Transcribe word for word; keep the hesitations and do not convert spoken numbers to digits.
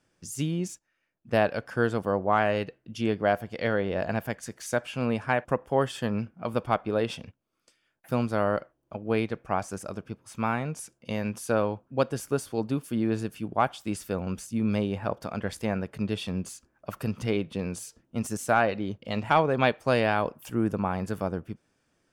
disease that occurs over a wide geographic area and affects exceptionally high proportion of the population. Films are a way to process other people's minds. And so what this list will do for you is if you watch these films, you may help to understand the conditions of contagions in society and how they might play out through the minds of other people.